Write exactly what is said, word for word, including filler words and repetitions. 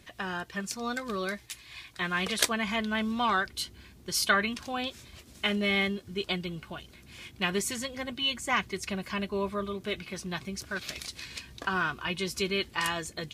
uh, pencil and a ruler, and I just went ahead and I marked the starting point and then the ending point. Now this isn't going to be exact, it's going to kind of go over a little bit because nothing's perfect. Um, I just did it as a